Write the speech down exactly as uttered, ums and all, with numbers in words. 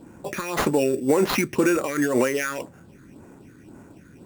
possible, once you put it on your layout,